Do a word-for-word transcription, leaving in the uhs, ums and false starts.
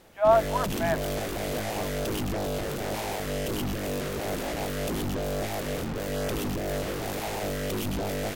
John, we're family.